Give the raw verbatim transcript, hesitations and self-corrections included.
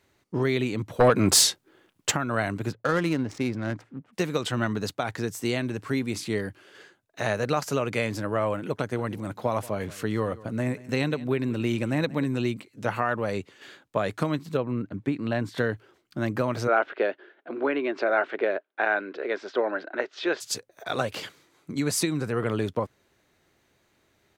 really important turnaround, because early in the season, and it's difficult to remember this back because it's the end of the previous year, uh, they'd lost a lot of games in a row and it looked like they weren't even going to qualify for Europe, and they they end up winning the league, and they end up winning the league the hard way by coming to Dublin and beating Leinster and then going to South Africa and winning in South Africa and against the Stormers. And it's just like, you assumed that they were going to lose both.